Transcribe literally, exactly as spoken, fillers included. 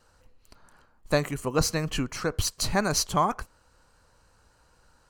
Thank you for listening to Tripp's Tennis Talk.